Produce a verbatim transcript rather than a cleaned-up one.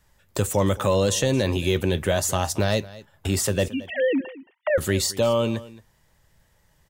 to form a coalition, and he gave an address last night. He said that every stone